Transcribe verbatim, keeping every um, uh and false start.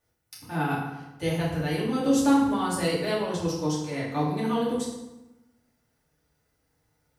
ää, tehdä tätä ilmoitusta, vaan se velvollisuus koskee kaupunginhallituksen